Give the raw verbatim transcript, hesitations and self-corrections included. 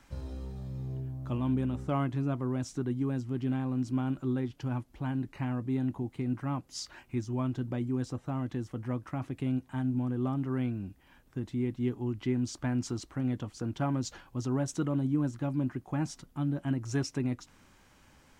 Colombian authorities have arrested a U S Virgin Islands man alleged to have planned Caribbean cocaine traps. He's wanted by U S authorities for drug trafficking and money laundering. thirty-eight-year-old James Spencer Springett of Saint Thomas was arrested on a U S government request under an existing ex